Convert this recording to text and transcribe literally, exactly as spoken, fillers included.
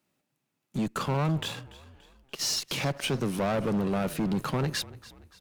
You can't capture the vibe on the live feed. You can't explain